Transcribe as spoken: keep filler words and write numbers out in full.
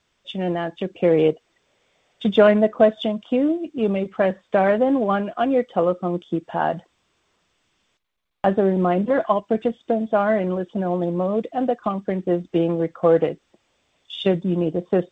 question and answer period. To join the question queue, you may press star then one on your telephone keypad. As a reminder, all participants are in listen-only mode and the conference is being recorded. Should you need assistance